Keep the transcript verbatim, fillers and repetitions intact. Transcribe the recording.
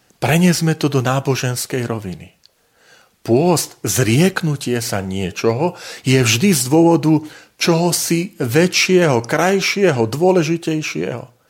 Preniesme to do náboženskej roviny. Pôst, zrieknutie sa niečoho, je vždy z dôvodu čohosi väčšieho, krajšieho, dôležitejšieho.